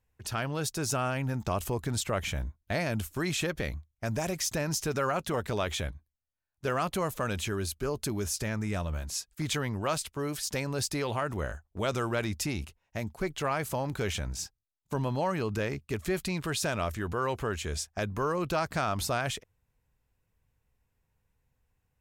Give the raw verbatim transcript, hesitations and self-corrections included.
Timeless design and thoughtful construction, and free shipping, and that extends to their outdoor collection. Their outdoor furniture is built to withstand the elements, featuring rust-proof stainless steel hardware, weather-ready teak, and quick-dry foam cushions. For Memorial Day, get fifteen percent off your Burrow purchase at burrow dot com slash